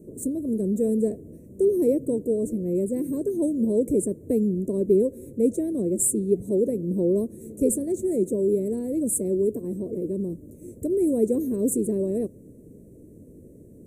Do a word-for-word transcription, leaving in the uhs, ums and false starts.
使乜咁緊張啫？都係一個過程嚟嘅啫。考得好唔好，其實並唔代表你將來嘅事業好定唔好咯。其實咧出嚟做嘢啦，呢個社會大學嚟㗎嘛。咁你為咗考試就係為咗入。